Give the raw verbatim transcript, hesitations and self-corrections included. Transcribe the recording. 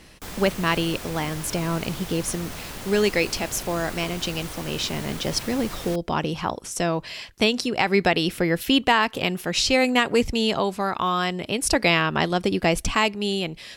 with Maddie Lansdowne, and he gave some really great tips for managing inflammation and just really whole body health. So thank you everybody for your feedback and for sharing that with me over on Instagram. I love that you guys tag me and